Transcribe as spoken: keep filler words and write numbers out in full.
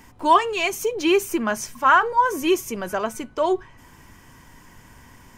conhecidíssimas, famosíssimas. Ela citou